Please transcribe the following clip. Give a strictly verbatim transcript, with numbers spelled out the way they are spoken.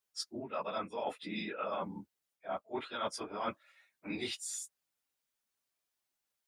ist gut, aber dann so auf die ähm, ja, Co-Trainer zu hören, nichts